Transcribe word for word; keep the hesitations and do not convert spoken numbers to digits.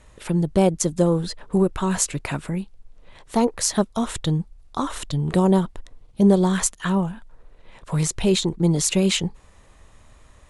from the beds of those who were past recovery, thanks have often, often gone up in the last hour for his patient ministration.